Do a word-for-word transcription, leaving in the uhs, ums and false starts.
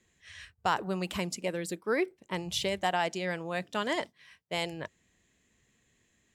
But when we came together as a group and shared that idea and worked on it, then